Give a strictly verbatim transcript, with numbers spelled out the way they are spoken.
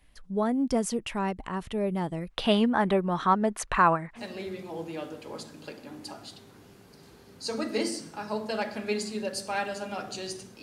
One desert tribe after another came under Muhammad's power, and leaving all the other doors completely untouched. So with this, I hope that I convinced you that spiders are not just